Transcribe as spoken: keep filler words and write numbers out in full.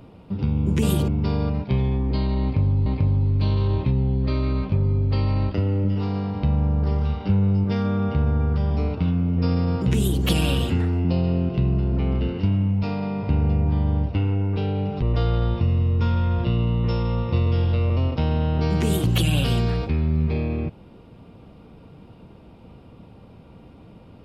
B. B game. B game.